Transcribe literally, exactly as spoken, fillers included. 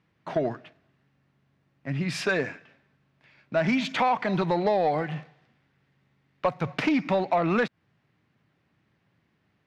court. And he said, now he's talking to the Lord, but the people are listening.